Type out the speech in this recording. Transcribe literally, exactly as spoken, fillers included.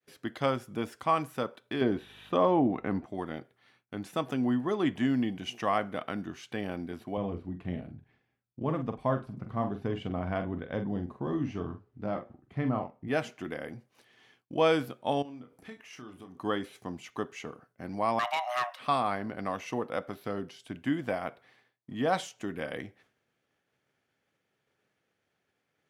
because this concept is so important and something we really do need to strive to understand as well as we can. One of the parts of the conversation I had with Edwin Crozier that came out yesterday was on pictures of grace from Scripture. And while I don't have time in our short episodes to do that, yesterday